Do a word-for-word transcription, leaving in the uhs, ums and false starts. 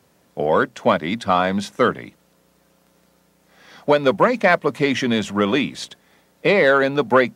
or twenty times thirty. When the brake application is released, air in the brake